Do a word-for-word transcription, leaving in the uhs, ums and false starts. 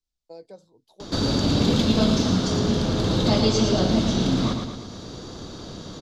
quatre, trois.